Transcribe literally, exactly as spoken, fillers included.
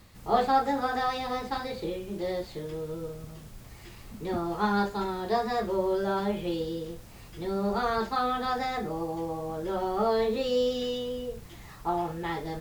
어서드와다 야간산의 신대수 Nous rentrons dans un beau logis, nous rentrons dans un beau logis. Oh madame,